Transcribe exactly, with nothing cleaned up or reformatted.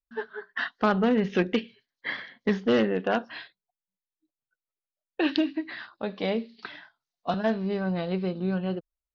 Pardon, j'ai sauté. J'ai sauté les étapes. Ok. On a vu, on est allé vers lui, on lui a